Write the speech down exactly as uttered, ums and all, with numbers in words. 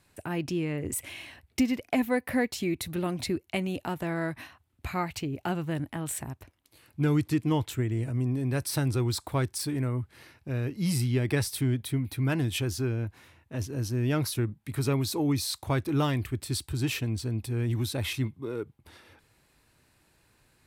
ideas. Did it ever occur to you to belong to any other party other than L S A P? No, it did not really. I mean, in that sense, I was quite, you know, uh, easy, I guess, to to to manage as a as as a youngster, because I was always quite aligned with his positions, and uh, he was actually. Uh,